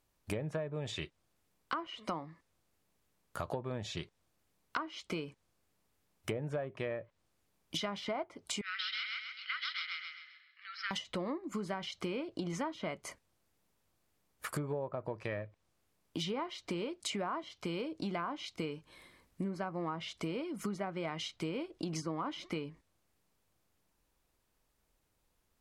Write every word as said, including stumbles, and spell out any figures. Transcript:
現在分詞 achetant 過去分詞 acheter 現在形 j'achète, tu achètes, nous achetons, vous achetez, ils achètent 複合過去形 j'ai acheté, tu as acheté, il a acheté, nous avons acheté, vous avez acheté, ils ont acheté